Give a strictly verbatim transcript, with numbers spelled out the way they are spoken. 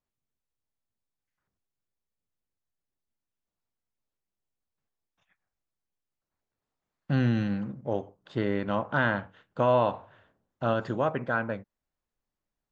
อืมโอเคเนาะอ่าก็เอ่อถือว่าเป็นการแบ่ง